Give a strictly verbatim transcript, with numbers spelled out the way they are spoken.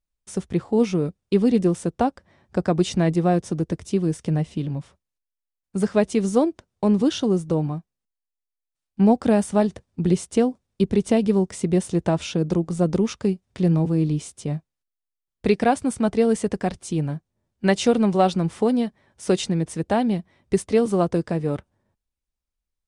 в прихожую и вырядился так, как обычно одеваются детективы из кинофильмов. Захватив зонт, он вышел из дома. Мокрый асфальт блестел и притягивал к себе слетавшие друг за дружкой кленовые листья. Прекрасно смотрелась эта картина. На черном влажном фоне сочными цветами пестрел золотой ковер.